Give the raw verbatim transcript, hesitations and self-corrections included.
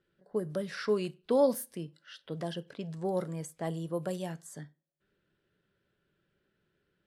такой большой и толстый, что даже придворные стали его бояться.